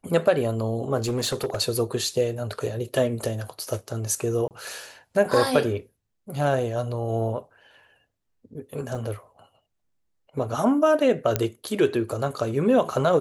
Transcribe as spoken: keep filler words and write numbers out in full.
やっぱりあの、まあ、事務所とか所属してなんとかやりたいみたいなことだったんですけど、なんかやっはい。ぱり、はい、あの、なんだろう。まあ、頑張ればできるというか、なんか夢は叶う